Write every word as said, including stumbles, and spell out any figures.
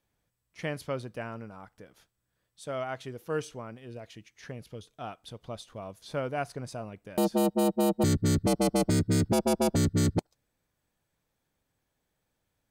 transpose it down an octave. So actually the first one is actually transposed up, so plus twelve. So that's going to sound like this.